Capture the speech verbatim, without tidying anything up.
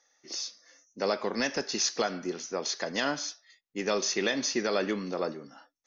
De la corneta xisclant dins dels canyars i del silenci de la llum de la lluna.